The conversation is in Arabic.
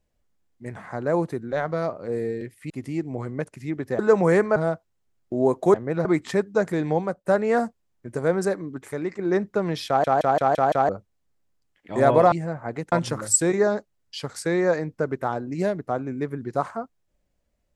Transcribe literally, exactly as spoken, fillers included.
من حلاوة اللعبة آه، في كتير مهمات كتير بتعمل كل مهمة، وكل تعملها بتشدك للمهمة التانية. انت فاهم ازاي؟ بتخليك اللي انت مش عايز عايز عايز عايز عايز. هي عبارة اه. عن فيها حاجات عن طب شخصية شخصية انت بتعليها، بتعلي الليفل بتاعها.